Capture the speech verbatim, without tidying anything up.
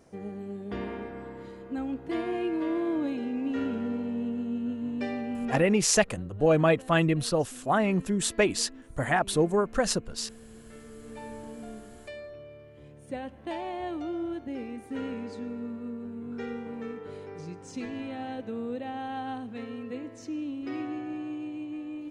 At any second, the boy might find himself flying through space, perhaps over a precipice. Se até o desejo de te adorar vem de ti.